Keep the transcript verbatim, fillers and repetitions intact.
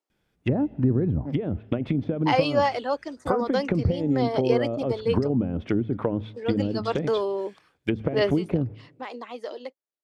Yeah, the original. Yeah, nineteen seventy-five. أيوة اللي هو كان في رمضان Perfect كريم companion يا for ريتني uh, us grill بليته masters across the الراجل ده United States. برضه This past لذيذ أوي weekend, مع إن عايزة أقول لك